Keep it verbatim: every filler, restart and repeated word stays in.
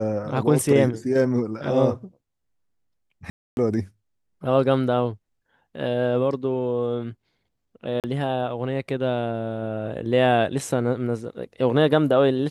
هكون ابو قطه سيامي. سيامي ولا اه. اه. حلوه دي. اه جامدة اوي. آه برضو. آه ليها اغنية كده اللي هي لسه ن- منزل اغنية جامدة اوي،